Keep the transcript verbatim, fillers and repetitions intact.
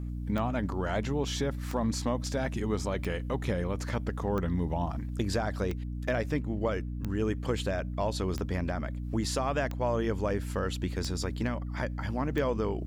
not a gradual shift from Smokestack. It was like a, okay, let's cut the cord and move on. Exactly. And I think what really pushed that also was the pandemic. We saw that quality of life first because it was like, you know, I, I want to be able to